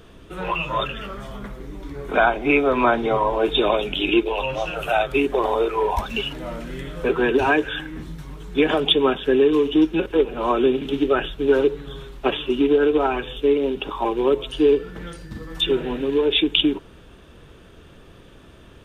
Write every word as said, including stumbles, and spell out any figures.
La viva manio join Gilibon on la viva Rohani. The life you have to Masale وجود حالا این دیگه بسته داره بستگی داره به عرصه انتخابات که چگونه باشه کی